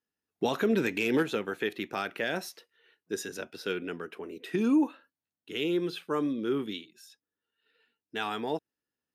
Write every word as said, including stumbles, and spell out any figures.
Welcome to the Gamers Over fifty podcast. This is episode number twenty-two, Games from Movies. Now, I'm all